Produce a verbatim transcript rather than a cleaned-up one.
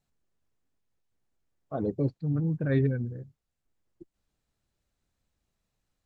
Vale, costumbres y tradiciones.